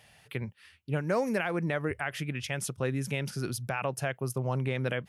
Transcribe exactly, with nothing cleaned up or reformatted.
And, you know, knowing that I would never actually get a chance to play these games because it was BattleTech was the one game that I